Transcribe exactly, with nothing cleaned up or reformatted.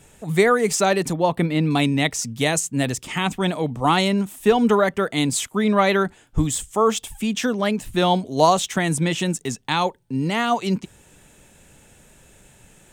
Very excited to welcome in my next guest, and that is Catherine O'Brien, film director and screenwriter, whose first feature-length film, Lost Transmissions, is out now in theaters.